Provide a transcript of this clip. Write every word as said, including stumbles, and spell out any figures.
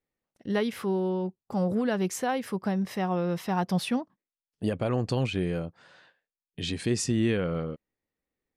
Là, il faut, quand on roule avec ça, il faut quand même faire, euh, faire attention. Il n'y a pas longtemps, j'ai, euh, j'ai fait essayer euh,